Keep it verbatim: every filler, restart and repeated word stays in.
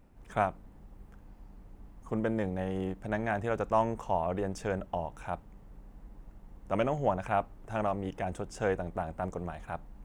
ครับคุณเป็นหนึ่งในพนักงานที่เราจะต้องขอเรียนเชิญออกครับแต่ไม่ต้องห่วงนะครับทางเรามีการชดเชยต่างๆตามกฎหมายครับ